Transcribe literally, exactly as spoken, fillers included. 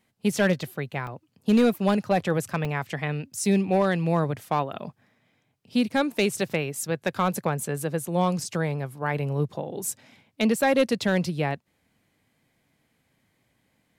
He started to freak out. He knew if one collector was coming after him, soon more and more would follow. He'd come face to face with the consequences of his long string of writing loopholes and decided to turn to yet